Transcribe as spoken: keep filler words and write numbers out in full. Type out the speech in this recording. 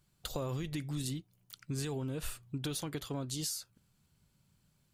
trois rue des Gouzis, zéro neuf, deux cent quatre-vingt-dix